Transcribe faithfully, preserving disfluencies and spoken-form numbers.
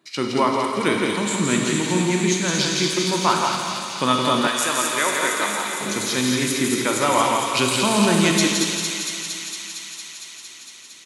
w szczegółach których konsumenci mogą nie być należycie informowani. Ponadto analiza materiałów reklamowych w przestrzeni miejskiej wykazała, że są one nieczytelne.